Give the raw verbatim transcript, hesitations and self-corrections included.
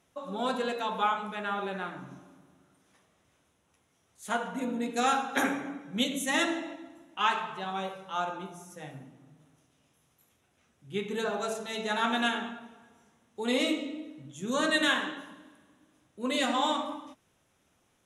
moj leka bang benaw lena Sadhi munika mid sen aj jawai ar mid sen gidra agasne janamena uni juanena uni ho